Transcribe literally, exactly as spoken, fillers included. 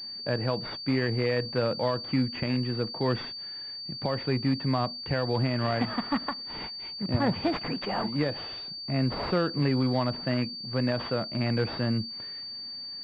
that helped spearhead the R Q changes, of course, partially due to my terrible handwriting. You're part of history, Joe. Yes, and certainly we want to thank Vanessa Anderson